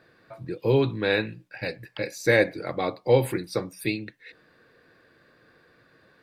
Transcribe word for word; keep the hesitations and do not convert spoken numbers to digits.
the old man had, had said about offering something